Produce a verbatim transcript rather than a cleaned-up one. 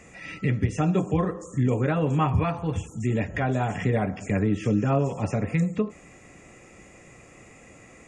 empezando por los grados más bajos de la escala jerárquica, del soldado a sargento,